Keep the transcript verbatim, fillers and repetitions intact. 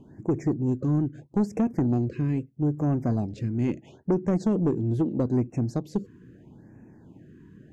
của chuyện nuôi con, podcast về mang thai, nuôi con và làm cha mẹ, được tài trợ bởi ứng dụng đặt lịch chăm sóc sức